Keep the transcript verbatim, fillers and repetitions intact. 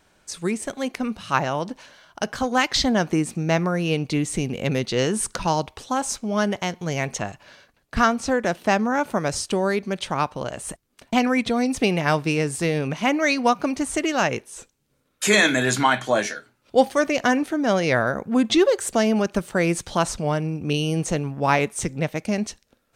recently compiled a collection of these memory-inducing images called Plus One Atlanta, Concert Ephemera from a Storied Metropolis. Henry joins me now via Zoom. Henry, welcome to City Lights. Kim, it is my pleasure. Well, for the unfamiliar, would you explain what the phrase plus one means and why it's significant?